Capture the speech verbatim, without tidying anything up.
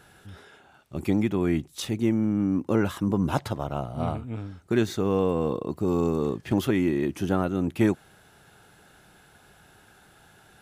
어, 경기도의 책임을 한번 맡아봐라. 음, 음. 그래서 그 평소에 주장하던 개혁